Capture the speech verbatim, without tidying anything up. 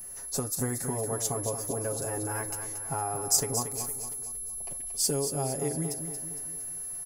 So it's very cool. It works on both Windows and Mac. Uh, let's take a look. So uh, it reads.